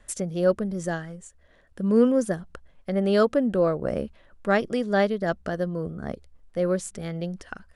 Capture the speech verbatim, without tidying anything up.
instant he opened his eyes. The moon was up, and in the open doorway, brightly lighted up by the moonlight, they were standing talking.